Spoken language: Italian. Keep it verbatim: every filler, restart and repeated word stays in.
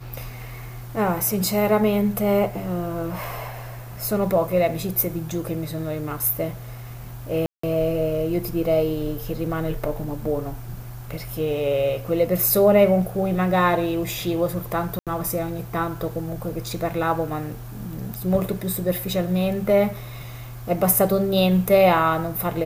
Ah, sinceramente, eh, sono poche le amicizie di giù che mi sono rimaste. E io ti direi che rimane il poco ma buono, perché quelle persone con cui magari uscivo soltanto una sera ogni tanto, comunque che ci parlavo, ma mm, molto più superficialmente, è bastato niente a non farle